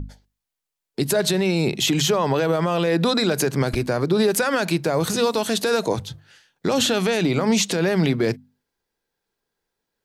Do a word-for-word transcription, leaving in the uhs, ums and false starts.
מצד שני, שלשום, הרב אמר לדודי לצאת מהכיתה, ודודי יצא מהכיתה, הוא החזיר אותו אחרי שתי דקות. לא שווה לי, לא משתלם לי בית.